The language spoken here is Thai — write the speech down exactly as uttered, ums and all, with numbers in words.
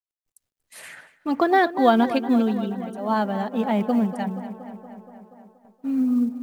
มันก็น่ากลัวเนาะ เทคโนโลยีเนี่ย จะว่าไปแล้ว เอไอก็เหมือนกัน อืม